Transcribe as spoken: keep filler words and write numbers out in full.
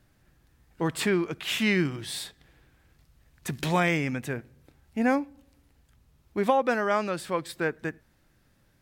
or to accuse, to blame, and to, you know, we've all been around those folks that, that